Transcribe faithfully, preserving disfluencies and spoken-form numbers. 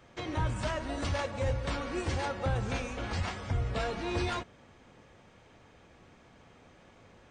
नजर लगे तू ही है वही।